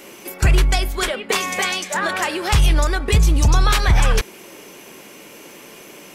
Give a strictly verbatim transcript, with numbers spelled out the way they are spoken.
Pretty face with a big bang. Look how you hating on a bitch and you my mama age.